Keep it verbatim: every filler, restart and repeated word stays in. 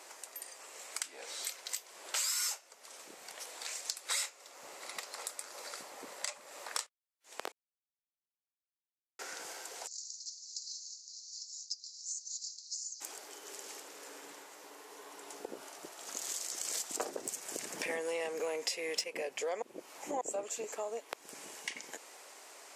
Yes. Apparently I'm going to take a Dremel. Is that what you called it?